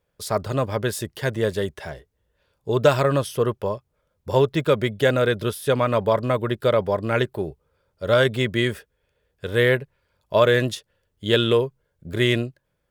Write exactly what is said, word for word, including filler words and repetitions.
ସାଧନ ଭାବେ ଶିକ୍ଷା ଦିଆଯାଇଥାଏ, ଉଦାହରଣ ସ୍ୱରୂପ, ଭୌତିକ ବିଜ୍ଞାନରେ ଦୃଶ୍ୟମାନ ବର୍ଣ୍ଣଗୁଡ଼ିକର ବର୍ଣ୍ଣାଳୀକୁ 'ରୟଗି ବିଭ୍', 'ରେଡ୍', 'ଅରେଞ୍ଜ୍', 'ୟେଲ୍ଲୋ', 'ଗ୍ରୀନ୍' ।